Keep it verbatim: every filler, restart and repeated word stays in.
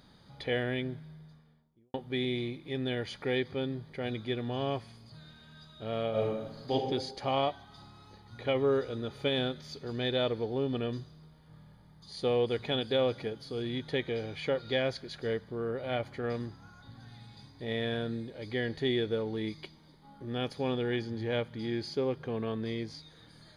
tearing. You won't be in there scraping, trying to get them off. Uh, both this top cover and the fence are made out of aluminum, so they're kind of delicate. So you take a sharp gasket scraper after them, and I guarantee you they'll leak. And that's one of the reasons you have to use silicone on these.